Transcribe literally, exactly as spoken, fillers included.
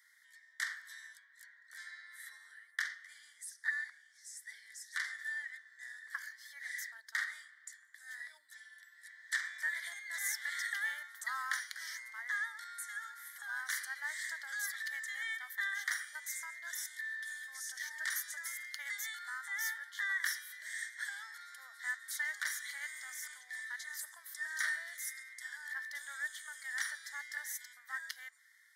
Erleichtert, als du Kate lebend auf dem Schrottplatz fandest. Du unterstütztest Kates Plan, aus Richmond zu fliehen. Du erzähltest Kate, dass du eine Zukunft mit ihr willst. Nachdem du Richmond gerettet hattest, war Kate